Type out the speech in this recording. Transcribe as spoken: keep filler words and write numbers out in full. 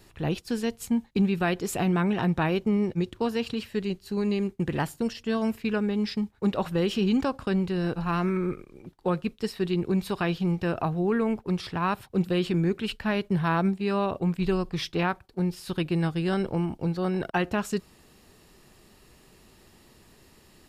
gleichzusetzen. Inwieweit ist ein Mangel an beiden mitursächlich für die zunehmenden Belastungsstörungen vieler Menschen? Und auch welche Hintergründe haben oder gibt es für die unzureichende Erholung und Schlaf? Und welche Möglichkeiten haben wir, um wieder gestärkt uns zu regenerieren, um unseren Alltagssituationen